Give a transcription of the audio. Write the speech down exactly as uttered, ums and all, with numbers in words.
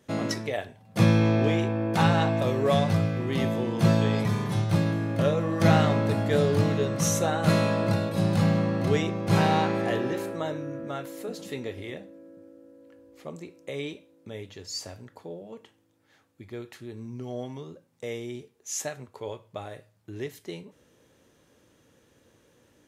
Once again. We are a rock revolving around the golden sun. We are, I lift my, my first finger here from the A major seven chord. We go to a normal A seven chord by lifting